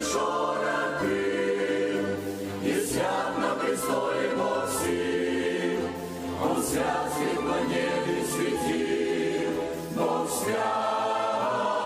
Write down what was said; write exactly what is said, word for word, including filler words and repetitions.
Свят, свет на небе светил, Бог свят.